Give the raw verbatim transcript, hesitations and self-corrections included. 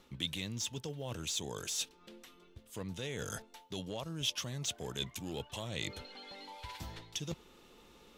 begins with a water source. From there, the water is transported through a pipe to the